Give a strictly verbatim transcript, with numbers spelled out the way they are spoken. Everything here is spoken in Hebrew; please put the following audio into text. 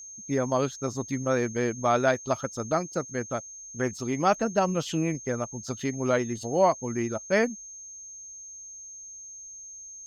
כי המערכת הזאת מעלה את לחץ הדם קצת ואת, ואת זרימת הדם לשרירים, כי אנחנו צריכים אולי לברוח או להילחם.